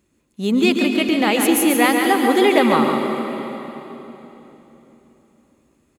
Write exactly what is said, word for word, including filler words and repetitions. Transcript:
இந்திய கிரிக்கெட்டின் ஐசிசி ரேங்க்ல முதலிடமா?